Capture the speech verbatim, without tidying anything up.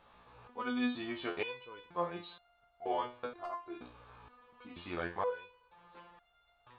What it is, you use your Android device on a top of P C like mine.